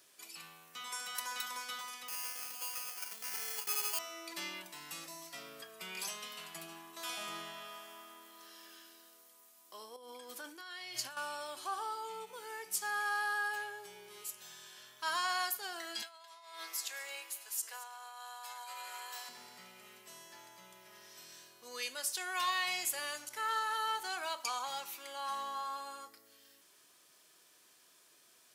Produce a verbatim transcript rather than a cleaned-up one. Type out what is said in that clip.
Oh, the night owl homeward sounds as the dawn streaks the sky. We must arise and gather up our flock